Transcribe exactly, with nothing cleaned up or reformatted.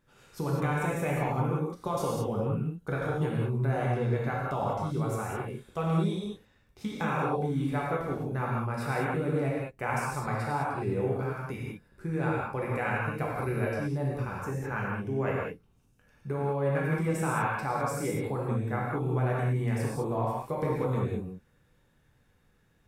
ส่วนการแทรกแซงของมนุษย์ก็ส่งผลกระทบอย่างรุนแรงเลยนะครับต่อที่อยู่อาศัยตอนนี้ที่ อาร์ โอ บี ครับก็ถูกนำมาใช้เพื่อแยกก๊าซธรรมชาติเหลวอาร์กติกเพื่อบริการให้กับเรือที่แล่นผ่านเส้นทางนี้ด้วยโดยนักวิทยาศาสตร์ชาวรัสเซียคนหนึ่งครับคุณวลาดิเมียร์ โซโคลอฟก็เป็นคนหนึ่ง